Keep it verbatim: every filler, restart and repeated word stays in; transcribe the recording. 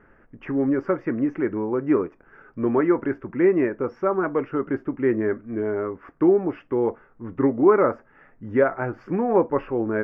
чего мне совсем не следовало делать. Но мое преступление, это самое большое преступление в том, что в другой раз я снова пошел на